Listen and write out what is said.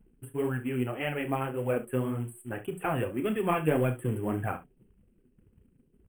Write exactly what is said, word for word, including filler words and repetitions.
we'll review, you know, anime, manga, webtoons. And I keep telling you, we're gonna do manga and webtoons one time.